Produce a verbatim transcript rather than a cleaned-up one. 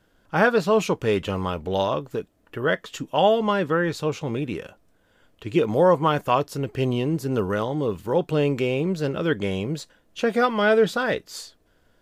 I have a social page on my blog that directs to all my various social media. To get more of my thoughts and opinions in the realm of role-playing games and other games, check out my other sites.